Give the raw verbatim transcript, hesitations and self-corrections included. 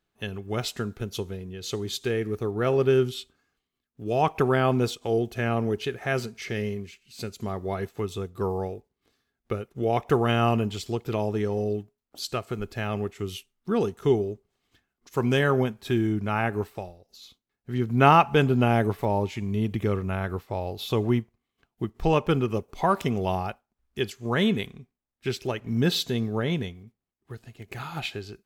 in western Pennsylvania. So we stayed with her relatives, walked around this old town, which it hasn't changed since my wife was a girl, but walked around and just looked at all the old stuff in the town, which was really cool. From there, went to Niagara Falls. If you've not been to Niagara Falls, you need to go to Niagara Falls. So we, we pull up into the parking lot. It's raining, just like misting raining. We're thinking, gosh, is it,